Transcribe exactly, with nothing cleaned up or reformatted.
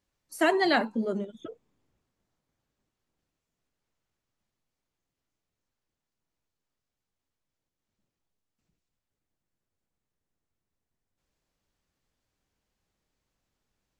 Sen neler kullanıyorsun?